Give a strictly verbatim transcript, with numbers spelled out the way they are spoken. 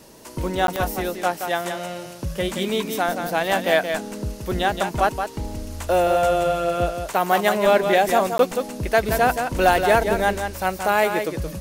punya fasilitas yang kayak gini, misalnya kayak punya tempat uh, taman yang luar biasa untuk kita bisa belajar dengan santai gitu.